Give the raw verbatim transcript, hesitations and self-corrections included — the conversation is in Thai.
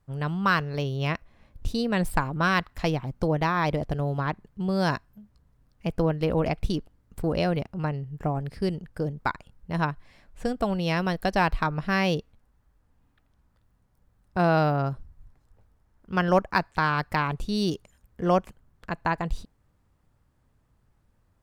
น้ำมันอะไรเงี้ยที่มันสามารถขยายตัวได้โดยอัตโนมัติเมื่อไอตัว radioactive fuel เนี่ยมันร้อนขึ้นเกินไปนะคะซึ่งตรงนี้มันก็จะทำให้เอ่อมันลดอัตราการที่ลดอัตราการ